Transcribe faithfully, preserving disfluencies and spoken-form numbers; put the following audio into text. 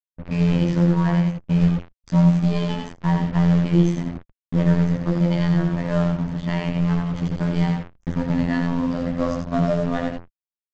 porque son lugares que son fieles a, a lo que dicen, y a lo que se fue generando alrededor, más allá de que tenga mucha historia, se fue generando un montón de cosas cuando los lugares